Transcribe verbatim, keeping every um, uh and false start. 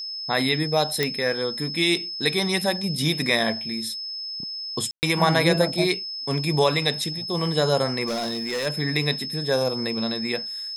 हाँ, ये भी बात सही कह रहे हो, क्योंकि लेकिन ये था कि जीत गए एटलीस्ट। उसमें ये हाँ माना गया ये था बात कि है। उनकी बॉलिंग अच्छी थी तो उन्होंने ज्यादा रन नहीं बनाने दिया, या फील्डिंग अच्छी थी तो ज्यादा रन नहीं बनाने दिया।